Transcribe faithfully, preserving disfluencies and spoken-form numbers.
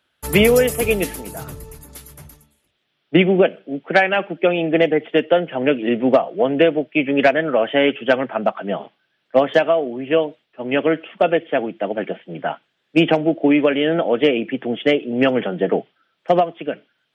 비오의 세계뉴스입니다. 미국은 우크라이나 국경 인근에 배치됐던 병력 일부가 원대 복귀 중이라는 러시아의 주장을 반박하며 러시아가 오히려 병력을 추가 배치하고 있다고 밝혔습니다. 미 정부 고위 관리는 어제 에이피통신의 익명을 전제로 서방 측은